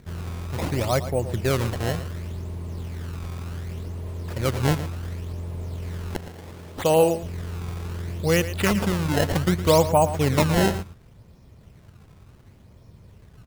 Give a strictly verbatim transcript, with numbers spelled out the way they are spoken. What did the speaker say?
Pretty high quality building here. So, we're changing the attribute profile for the memory.